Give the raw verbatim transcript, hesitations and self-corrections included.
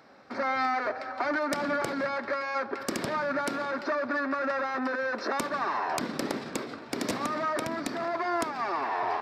अनुदान लियाकत और चौधरी मैदान मेरे छावा